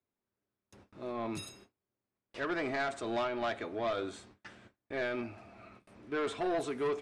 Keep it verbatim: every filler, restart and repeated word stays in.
Um, everything has to line like it was, and there's holes that go